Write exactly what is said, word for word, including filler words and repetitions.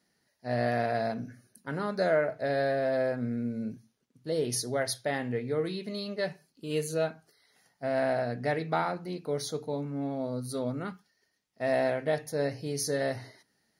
Uh, another um, place where spend your evening is uh, Garibaldi Corso Como zone, uh, that uh, is uh,